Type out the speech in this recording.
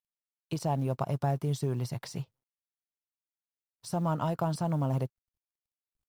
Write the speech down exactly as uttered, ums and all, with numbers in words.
Isäni jopa epäiltiin syylliseksi. Samaan aikaan sanomalehdet